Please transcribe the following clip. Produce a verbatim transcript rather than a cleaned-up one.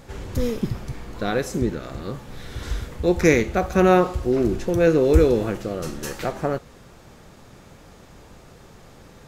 네. 잘했습니다. 오케이. 딱 하나. 오, 처음에서 어려워 할 줄 알았는데 딱 하나